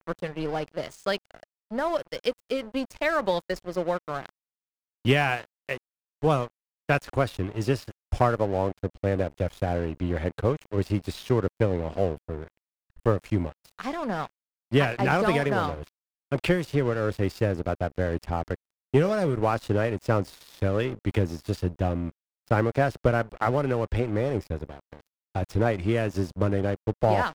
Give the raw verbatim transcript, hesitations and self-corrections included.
opportunity like this. Like, no, it, it'd be terrible if this was a workaround. Yeah. Well, that's the question. Is this part of a long-term plan to have Jeff Saturday be your head coach, or is he just sort of filling a hole for for a few months? I don't know. Yeah, I, I, I don't, don't think anyone know. knows. I'm curious to hear what Irsay says about that very topic. You know what I would watch tonight? It sounds silly because it's just a dumb simulcast, but I I want to know what Peyton Manning says about this. Uh, tonight, he has his Monday Night Football yeah.